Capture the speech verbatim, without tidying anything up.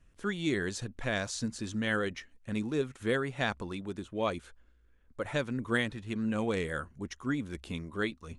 Three years had passed since his marriage, and he lived very happily with his wife. But heaven granted him no heir, which grieved the king greatly.